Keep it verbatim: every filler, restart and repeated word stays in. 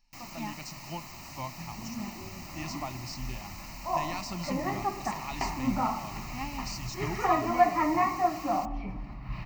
der ja. ligger til grund for Counter-Strike. Det jeg så bare lige vil sige, det er, da jeg så ligesom hører Astralis Flame og Cisco,